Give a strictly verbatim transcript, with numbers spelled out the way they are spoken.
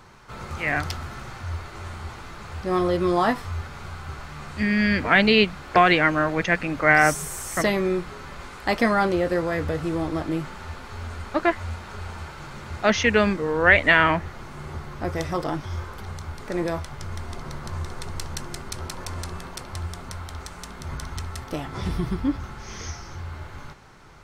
Yeah. You want to leave him alive? Mm, I need body armor, which I can grab. From... Same. I can run the other way, but he won't let me. Okay. I'll shoot him right now. Okay, hold on. Gonna go. Damn.